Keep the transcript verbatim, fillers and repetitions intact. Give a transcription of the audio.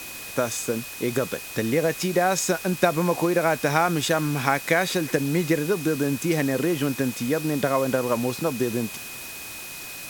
tasan igabat talligati das anta bamakoira taha misham hakashal tan mijrid ضد انتي هن الريج وانت انتي يضني دغا وين دغا موسنا ضد انتي